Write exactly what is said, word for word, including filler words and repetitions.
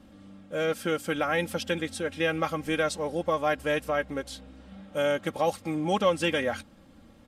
äh, für, für Laien verständlich zu erklären, machen wir das europaweit, weltweit mit äh, gebrauchten Motor- und Segelyachten.